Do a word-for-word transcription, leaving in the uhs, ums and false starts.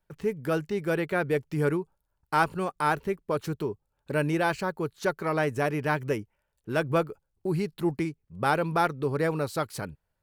आर्थिक गल्ती गरेका व्यक्तिहरू आफ्नो आर्थिक पछुतो र निराशाको चक्रलाई जारी राख्दै लगभग उही त्रुटि बारम्बार दोहोऱ्याउन सक्छन्।